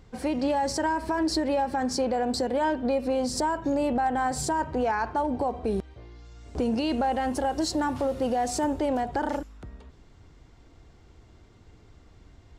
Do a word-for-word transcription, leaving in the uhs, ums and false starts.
Vidya Shravan Suryavanshi dalam serial T V Satni Bana Satya atau Gopi. Tinggi badan seratus enam puluh tiga sentimeter.